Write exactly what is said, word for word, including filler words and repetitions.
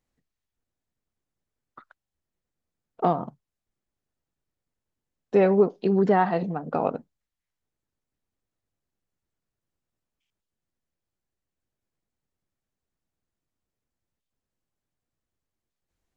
嗯，对，物物价还是蛮高的。